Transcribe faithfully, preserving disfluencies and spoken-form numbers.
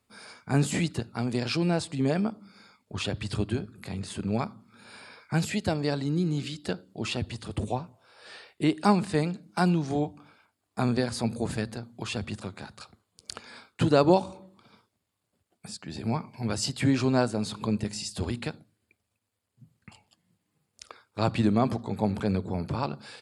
Ensuite, envers Jonas lui-même, au chapitre deux, quand il se noie. Ensuite, envers les Ninivites, au chapitre trois. Et enfin, à nouveau, envers son prophète, au chapitre quatre. Tout d'abord, excusez-moi, on va situer Jonas dans son contexte historique. Rapidement, pour qu'on comprenne de quoi on parle.